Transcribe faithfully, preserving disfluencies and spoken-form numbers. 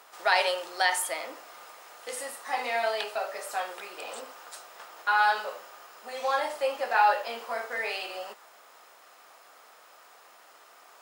writing lesson. This is primarily focused on reading. Um, we want to think about incorporating